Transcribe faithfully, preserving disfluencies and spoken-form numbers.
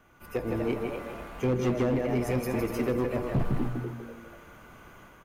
Terminé, George Egan exerce le métier d'avocat.